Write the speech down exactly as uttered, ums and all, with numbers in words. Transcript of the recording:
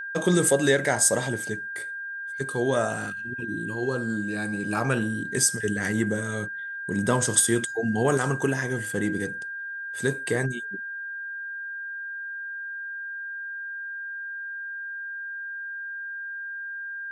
كل الفضل يرجع الصراحة لفليك. فليك هو هو اللي هو ال- يعني اللي عمل اسم للعيبة، واللي اداهم شخصيتهم، هو اللي عمل كل حاجة في الفريق بجد. فليك يعني.